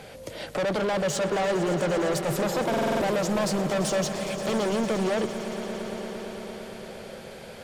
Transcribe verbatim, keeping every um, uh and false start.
Por otro lado, sopla el viento del oeste flojo para los más intensos en el interior